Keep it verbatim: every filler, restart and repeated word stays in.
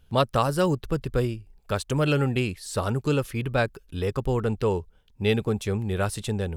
మా తాజా ఉత్పత్తిపై కస్టమర్ల నుండి సానుకూల ఫీడ్ బ్యాక్ లేకపోవడంతో నేను కొంచెం నిరాశ చెందాను.